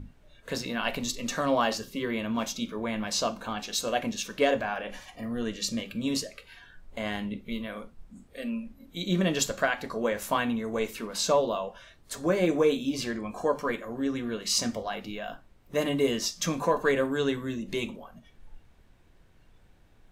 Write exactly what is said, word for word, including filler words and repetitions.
Because, you know, I can just internalize the theory in a much deeper way in my subconscious so that I can just forget about it and really just make music. And, you know, and even in just a practical way of finding your way through a solo, it's way, way easier to incorporate a really, really simple idea than it is to incorporate a really, really big one.